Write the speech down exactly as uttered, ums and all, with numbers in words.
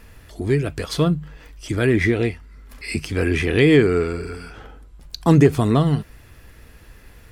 Trouver la personne qui va les gérer. Et qui va les gérer euh, en défendant